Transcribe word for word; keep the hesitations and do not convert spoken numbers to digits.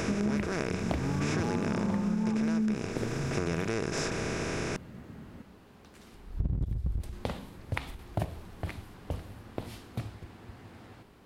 Why gray? Surely no, it cannot be. And yet it is.